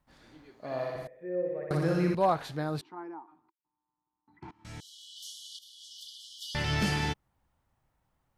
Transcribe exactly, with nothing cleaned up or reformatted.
Uh, feels like a million bucks, man. Let's try it out.